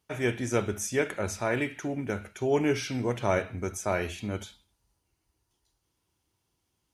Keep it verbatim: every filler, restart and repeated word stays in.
Daher wird dieser Bezirk als Heiligtum der chthonischen Gottheiten bezeichnet.